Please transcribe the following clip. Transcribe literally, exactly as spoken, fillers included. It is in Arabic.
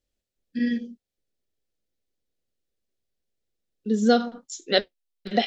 مم. بالظبط.